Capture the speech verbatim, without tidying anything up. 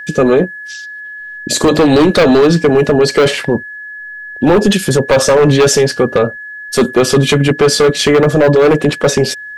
também. Escuto muita música, muita música, eu acho, tipo, muito difícil eu passar um dia sem escutar. Sou- Eu sou do tipo de pessoa que chega no final do ano e tem, tipo assim,